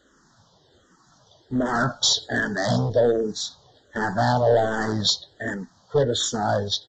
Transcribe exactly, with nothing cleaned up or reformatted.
Marx and Engels have analyzed and criticized